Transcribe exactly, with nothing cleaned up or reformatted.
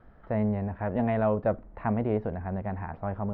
ใจเย็นๆนะครับยังไงเราจะทำให้ดีที่สุดนะครับในการหาสร้อยข้อมือ